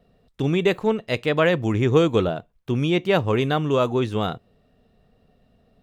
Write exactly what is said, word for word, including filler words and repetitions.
তুমি দেখোন একেবাৰে বুঢ়ী হৈ গলা তুমি এতিয়া হৰি নাম লোৱাগৈ যোৱা